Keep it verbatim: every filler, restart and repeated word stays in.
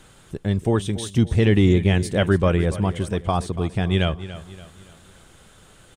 enforcing stupidity against everybody as much as they possibly can. You know,